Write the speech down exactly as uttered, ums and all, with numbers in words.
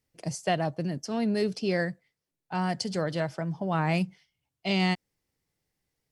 a setup. And it's when we moved here uh, to Georgia from Hawaii. And